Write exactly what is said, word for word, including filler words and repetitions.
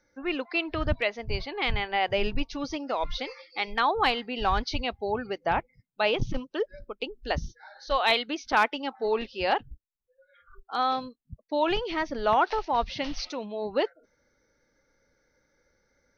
We look into the presentation and, and uh, they will be choosing the option, and now I will be launching a poll with that by a simple putting plus. So I will be starting a poll here. Um, polling has a lot of options to move with.